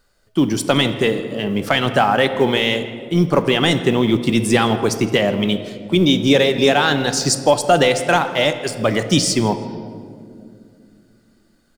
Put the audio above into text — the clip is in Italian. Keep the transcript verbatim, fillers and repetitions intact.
Tu giustamente eh, mi fai notare come impropriamente noi utilizziamo questi termini, quindi dire l'Iran si sposta a destra è sbagliatissimo.